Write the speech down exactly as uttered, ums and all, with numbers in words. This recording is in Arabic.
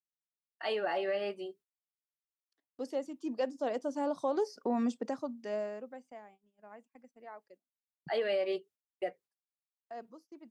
أيوه، أيوه هي دي. بُصّي يا ستّي بجد طريقتها سهلة خالص ومش بتاخد ربع ساعة، يعني لو عايزة حاجة سريعة وكده. أيوه يا ريت بجد. آآ بُصّي بت